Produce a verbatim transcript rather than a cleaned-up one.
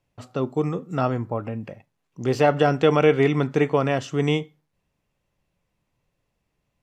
वास्तव को नाम इम्पोर्टेंट है। वैसे आप जानते हो हमारे रेल मंत्री कौन है, अश्विनी